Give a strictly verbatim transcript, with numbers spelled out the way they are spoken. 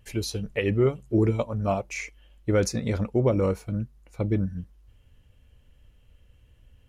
Flüsse Elbe, Oder und March jeweils in ihren Oberläufen verbinden.